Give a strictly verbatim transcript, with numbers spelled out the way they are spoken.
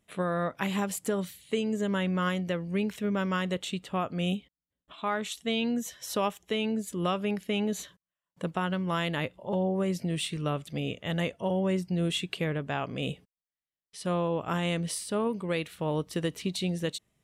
For I have still things in my mind that ring through my mind that she taught me. Harsh things, soft things, loving things. The bottom line, I always knew she loved me, and I always knew she cared about me. So I am so grateful to the teachings that